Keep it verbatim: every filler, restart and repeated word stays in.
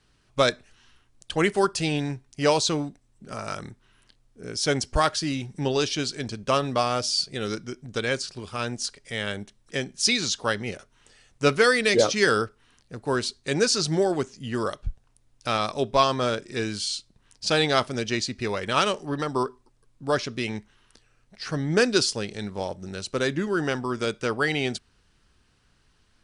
But twenty fourteen, he also um, sends proxy militias into Donbass, you know, the, the Donetsk, Luhansk, and and seizes Crimea. The very next yeah. year, of course, and this is more with Europe, uh, Obama is signing off on the J C P O A. Now, I don't remember Russia being tremendously involved in this, but I do remember that the Iranians